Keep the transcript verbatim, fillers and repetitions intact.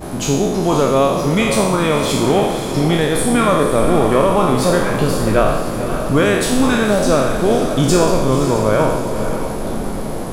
조국 후보자가 국민청문회 형식으로 국민에게 소명하겠다고 여러 번 의사를 밝혔습니다. 왜 청문회는 하지 않고 이제 와서 그러는 건가요?